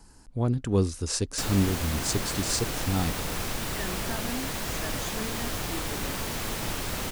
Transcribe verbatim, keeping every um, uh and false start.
When it was the six hundred sixty-sixth night,